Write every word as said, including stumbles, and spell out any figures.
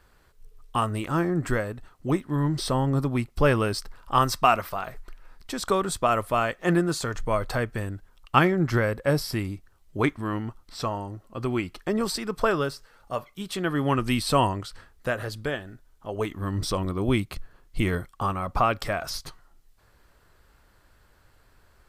on the Iron Dread Weight Room Song of the Week playlist on Spotify. Just go to Spotify and in the search bar type in Iron Dread S C Weight Room Song of the Week, and you'll see the playlist of each and every one of these songs that has been a Weight Room Song of the Week here on our podcast.